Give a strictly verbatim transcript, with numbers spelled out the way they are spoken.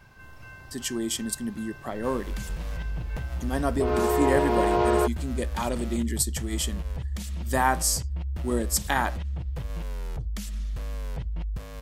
situation is going to be your priority. You might not be able to defeat everybody, but if you can get out of a dangerous situation, that's where it's at.